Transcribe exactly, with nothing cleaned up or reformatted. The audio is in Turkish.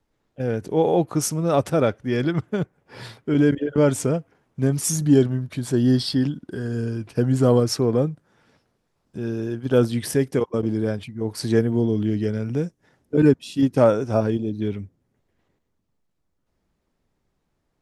Evet, o o kısmını atarak diyelim. Öyle bir yer varsa, nemsiz bir yer mümkünse, yeşil, e, temiz havası olan, e, biraz yüksek de olabilir yani, çünkü oksijeni bol oluyor genelde. Öyle bir şeyi ta tahayyül ediyorum.